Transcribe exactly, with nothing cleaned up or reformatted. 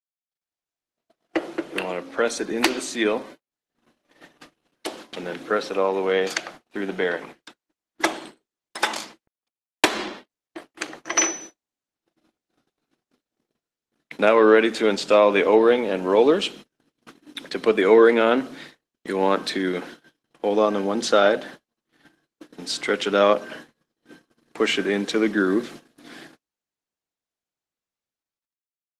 You want to press it into the seal and then press it all the way through the bearing. Now we're ready to install the O-ring and rollers. To put the O-ring on, you want to hold on to one side and stretch it out, push it into the groove.